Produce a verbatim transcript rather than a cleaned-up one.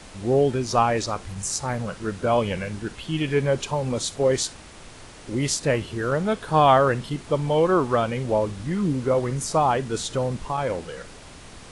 rolled his eyes up in silent rebellion, and repeated in a toneless voice, "We stay here in the car and keep the motor running while you go inside the stone pile there."